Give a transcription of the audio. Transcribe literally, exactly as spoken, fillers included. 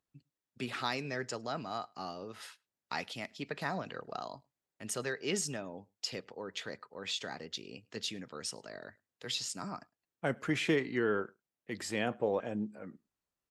behind their dilemma of, I can't keep a calendar well. And so there is no tip or trick or strategy that's universal there. There's just not. I appreciate your example. And um,